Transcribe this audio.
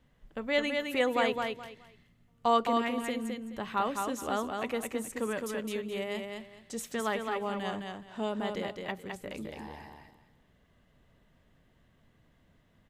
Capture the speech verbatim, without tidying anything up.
I really, I really feel, feel like, like organising the house, house as well. well. I guess because it's coming up to a new year, year. Just feel just like, feel like I want to home edit everything. everything. Yeah.